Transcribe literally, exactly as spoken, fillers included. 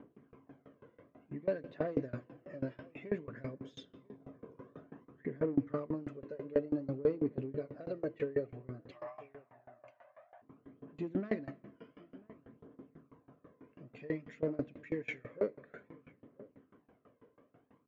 you got to tighten that. And here's what helps. If you're having problems with that getting in the way, because we got other materials we're going to talk about. Do the magnet. Okay, try not to pierce your hook.